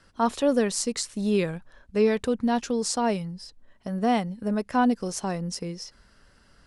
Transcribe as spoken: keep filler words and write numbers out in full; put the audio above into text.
After their sixth year, they are taught natural science, and then the mechanical sciences.